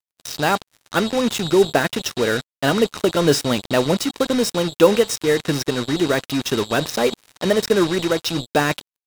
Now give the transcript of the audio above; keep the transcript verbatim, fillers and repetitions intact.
snap, I'm going to go back to Twitter, and I'm going to click on this link. Now, once you click on this link, don't get scared because it's going to redirect you to the website, and then it's going to redirect you back